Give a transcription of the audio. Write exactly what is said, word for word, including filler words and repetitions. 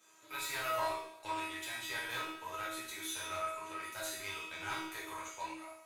Res de dol o negligència greu podrà exigir-se la responsabilitat civil o penal que corresponga.